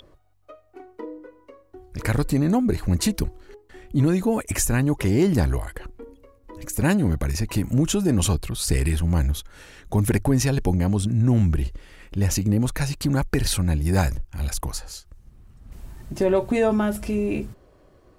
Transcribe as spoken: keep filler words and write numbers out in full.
El carro tiene nombre, Juanchito. Y no digo extraño que ella lo haga. Extraño me parece que muchos de nosotros, seres humanos, con frecuencia le pongamos nombre, le asignemos casi que una personalidad a las cosas. Yo lo cuido más que,